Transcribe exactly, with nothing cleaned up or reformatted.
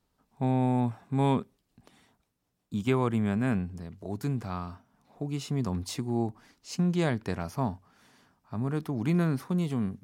어, 뭐 이 개월이면은 네, 뭐든 다 호기심이 넘치고 신기할 때라서 아무래도 우리는 손이 좀